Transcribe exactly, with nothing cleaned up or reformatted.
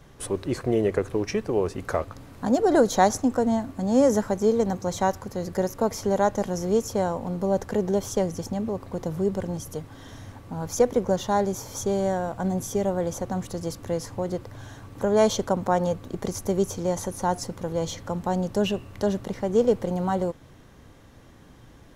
Вот их мнение как-то учитывалось и как? Они были участниками, они заходили на площадку, то есть городской акселератор развития, он был открыт для всех, здесь не было какой-то выборности. Все приглашались, все анонсировались о том, что здесь происходит. Управляющие компании и представители ассоциации управляющих компаний тоже, тоже приходили и принимали